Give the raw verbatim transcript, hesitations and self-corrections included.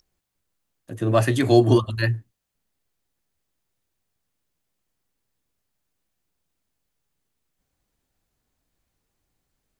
Tá tendo bastante roubo lá, né?